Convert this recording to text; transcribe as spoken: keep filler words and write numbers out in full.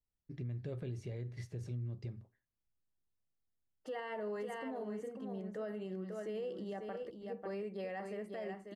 Sentimiento de felicidad y tristeza al mismo tiempo. Claro, es como Claro, un es como un sentimiento sentimiento agridulce y agridulce aparte y que aparte puede que llegar a ser puede hasta llegar a ser